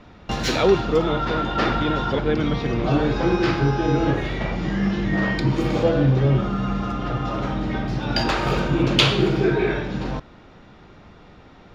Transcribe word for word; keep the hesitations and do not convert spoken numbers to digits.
في الاول برومو مثلا فينا صلاح دايما ماشي بالموضوع